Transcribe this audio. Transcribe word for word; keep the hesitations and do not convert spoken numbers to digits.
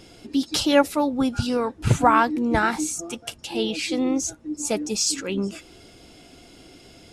"Be careful with your prognostications," said the string.